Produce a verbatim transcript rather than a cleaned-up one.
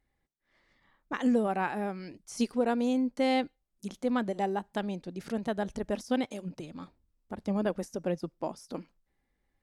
Ma allora, ehm, sicuramente il tema dell'allattamento di fronte ad altre persone è un tema. Partiamo da questo presupposto.